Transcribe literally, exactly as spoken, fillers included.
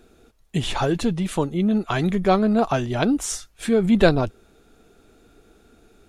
Ich halte die von Ihnen eingegangene Allianz für widernatürlich.